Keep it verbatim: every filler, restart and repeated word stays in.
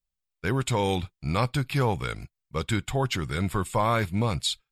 They were told not to kill them, but to torture them for five months